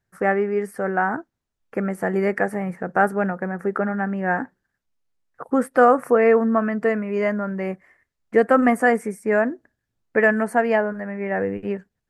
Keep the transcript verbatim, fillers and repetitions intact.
fui a vivir sola, que me salí de casa de mis papás, bueno, que me fui con una amiga, justo fue un momento de mi vida en donde yo tomé esa decisión, pero no sabía dónde me iba a ir a vivir.